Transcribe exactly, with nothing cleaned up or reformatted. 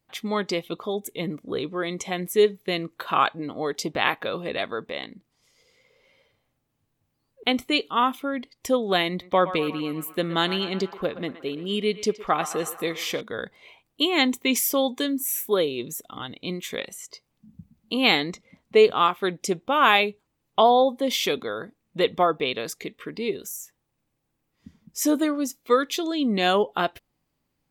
much more difficult and labor-intensive than cotton or tobacco had ever been. And they offered to lend Barbadians the money and equipment they needed to process their sugar, and they sold them slaves on interest. And they offered to buy all the sugar that Barbados could produce. So there was virtually no up